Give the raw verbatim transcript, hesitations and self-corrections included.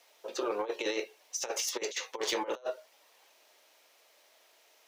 capítulo no me quedé satisfecho, porque en verdad